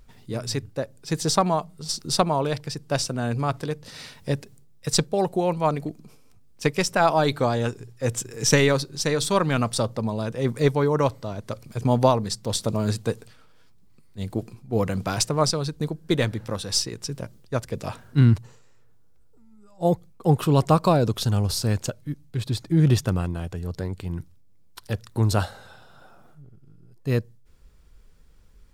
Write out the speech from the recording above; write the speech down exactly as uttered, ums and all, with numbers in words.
Ja sitten sit se sama, sama oli ehkä sitten tässä näin, että mä ajattelin, että et, et se polku on vaan niinku, se kestää aikaa ja et se, ei ole, se ei ole sormia napsauttamalla, että ei, ei voi odottaa, että, että mä oon valmis tosta noin sitten niinku vuoden päästä, vaan se on sitten niinku pidempi prosessi, että sitä jatketaan. Mm. On, onko sulla taka-ajatuksena ollut se, että sä y- pystyisit yhdistämään näitä jotenkin, että kun sä teet